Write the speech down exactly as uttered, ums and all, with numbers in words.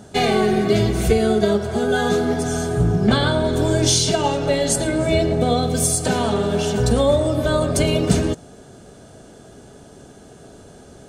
And it filled up her lungs. Her mouth was sharp as the rib of a star. She told Mountain